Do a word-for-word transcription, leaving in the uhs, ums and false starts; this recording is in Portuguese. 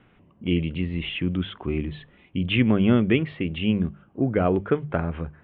Ele desistiu dos coelhos, e de manhã bem cedinho o galo cantava,